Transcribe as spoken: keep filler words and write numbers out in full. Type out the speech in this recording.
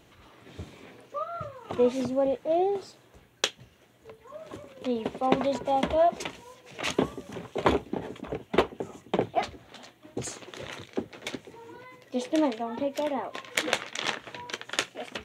This is what it is. Then you fold this back up. Yep. Just a minute, don't take that out.